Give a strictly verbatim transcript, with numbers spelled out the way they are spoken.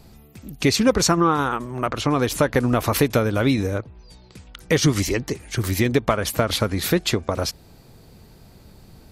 que si una persona, una persona destaca en una faceta de la vida, es suficiente, suficiente para estar satisfecho, para